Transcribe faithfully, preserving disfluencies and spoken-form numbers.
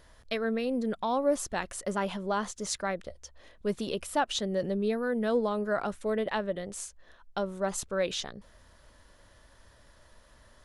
It remained in all respects as I have last described it, with the exception that the mirror no longer afforded evidence of respiration.